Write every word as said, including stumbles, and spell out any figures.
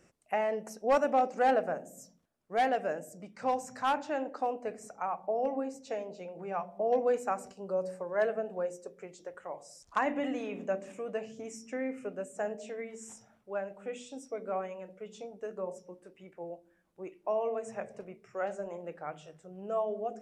And what about relevance? Relevance, because culture and context are always changing, we are always asking God for relevant ways to preach the cross. I believe that through the history, through the centuries, when Christians were going and preaching the gospel to people, we always have to be present in the culture to know what